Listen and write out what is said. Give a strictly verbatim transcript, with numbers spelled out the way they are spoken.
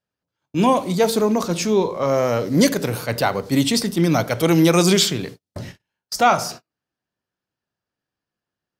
Но я все равно хочу э, некоторых хотя бы перечислить имена, которые мне разрешили. Стас.